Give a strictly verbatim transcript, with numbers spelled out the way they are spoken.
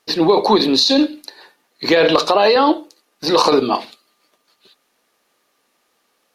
n wakud-nsen gar leqraya d lxedma.